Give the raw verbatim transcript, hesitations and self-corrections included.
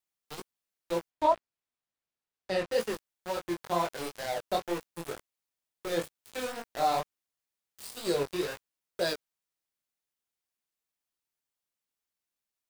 And this is what we call a uh, double figure. With two uh, steel here that